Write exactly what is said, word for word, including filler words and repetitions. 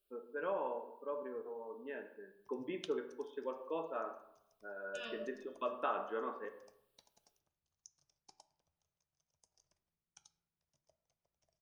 però proprio niente, convinto che fosse qualcosa eh, che desse un vantaggio, no? Se